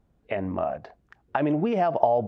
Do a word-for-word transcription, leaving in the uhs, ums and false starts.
and mud. I mean, we have all